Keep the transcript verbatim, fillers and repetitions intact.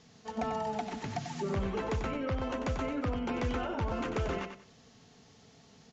रंगपति रंगपति रंगीला